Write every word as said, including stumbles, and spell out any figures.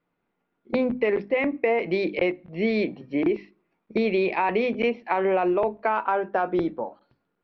Intertempe li edziĝis, ili aliĝis al la loka alta vivo.